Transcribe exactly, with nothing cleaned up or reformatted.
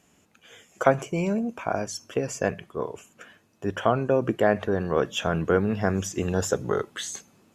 Continuing past Pleasant Grove, the Toronto began to encroach on Birmingham's inner suburbs.